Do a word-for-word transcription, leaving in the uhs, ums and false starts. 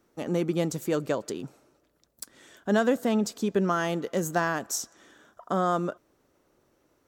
and they begin to feel guilty. Another thing to keep in mind is that um,